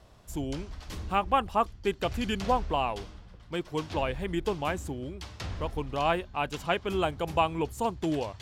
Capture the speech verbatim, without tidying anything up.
สูงหากบ้านพักติดกับที่ดินว่างเปล่าไม่ควรปล่อยให้มีต้นไม้สูงเพราะคนร้ายอาจจะใช้เป็นแหล่งกำบังหลบซ่อนตัว